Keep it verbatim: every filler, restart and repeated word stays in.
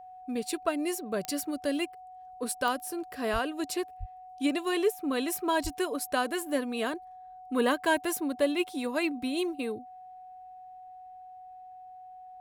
مےٚ چھ پننس بچس متعلق استاد سنٛد خیال وٕچھتھ ینہٕ وٲلس مٲلس ماجہ تہٕ استادس درمیان ملاقاتس متعلق یۄہے بیم ہیُو۔